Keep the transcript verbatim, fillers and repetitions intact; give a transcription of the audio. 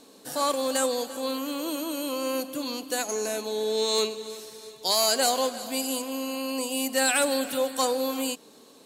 لو كنتم تعلمون قال رب إني دعوت قومي